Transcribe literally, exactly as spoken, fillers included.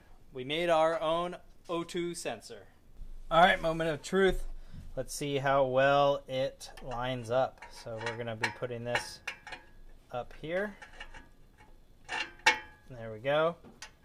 We made our own O two sensor. All right, moment of truth. Let's see how well it lines up. So we're going to be putting this up here. There we go.